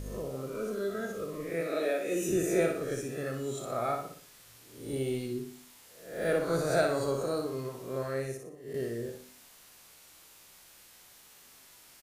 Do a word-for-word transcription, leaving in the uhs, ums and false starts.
No, me parece perfecto, porque en realidad sí es cierto que sí tiene mucho trabajo. Y, pero pues, o sea, nosotros no, no es como que